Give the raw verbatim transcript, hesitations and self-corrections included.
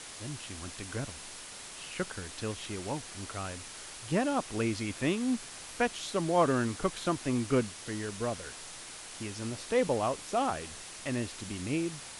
Then she went to Gretel, shook her till she awoke, and cried, "Get up, lazy thing! Fetch some water and cook something good for your brother. He is in the stable outside, and is to be made